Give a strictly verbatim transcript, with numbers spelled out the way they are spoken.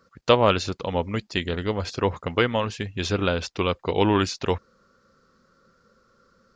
Kuid tavaliselt omab nutikeel kõvasti rohkem võimalusi ja selle eest tuleb ka oluliselt rohkem